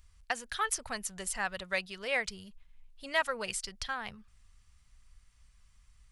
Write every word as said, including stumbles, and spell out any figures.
As a consequence of this habit of regularity, he never wasted time.